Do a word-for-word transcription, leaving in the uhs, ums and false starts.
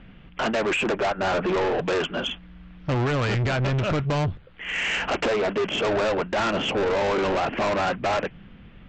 I never should have gotten out of the oil business. Oh, really? And gotten into football? I tell you, I did so well with dinosaur oil, I thought I'd buy the